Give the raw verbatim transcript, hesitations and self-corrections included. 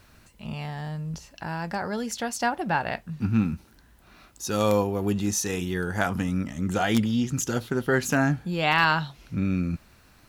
and I uh, got really stressed out about it. Mm-hmm. So what would you say, you're having anxiety and stuff for the first time? Yeah. Mm.